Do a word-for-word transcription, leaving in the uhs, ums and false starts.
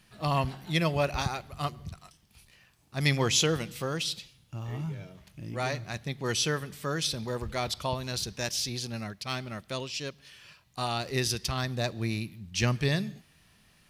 Um, you know what? I, I, I mean, we're a servant first. Uh-huh. There you go. There you right? Go. I think we're a servant first, and wherever God's calling us at that season in our time in our fellowship uh, is a time that we jump in